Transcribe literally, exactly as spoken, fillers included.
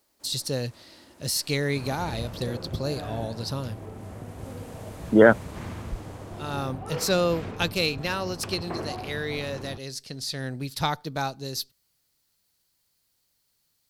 It's just a, a scary guy up there at the plate all the time. Yeah. Um, and so, okay, now let's get into the area that is concerned. We've talked about this